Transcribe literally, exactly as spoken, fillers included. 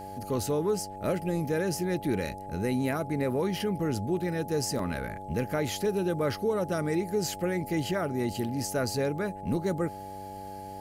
të Kosovës është në interesin e tyre dhe një hap i nevojshëm për zbutjen e tensioneve. Ndërkaq Shtetet e Bashkuara të Amerikës shprehen keqardhje që lista serbe nuk e për